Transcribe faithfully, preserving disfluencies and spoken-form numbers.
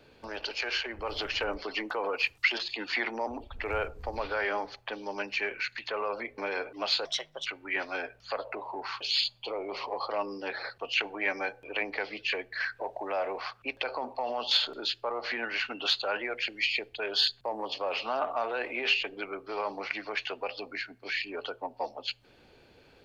Mnie to cieszy i bardzo chciałem podziękować wszystkim firmom, które pomagają w tym momencie szpitalowi. My maseczek potrzebujemy, fartuchów, strojów ochronnych, potrzebujemy rękawiczek, okularów i taką pomoc z paru firm żeśmy dostali. Oczywiście to jest pomoc ważna, ale jeszcze gdyby była możliwość, to bardzo byśmy prosili o taką pomoc.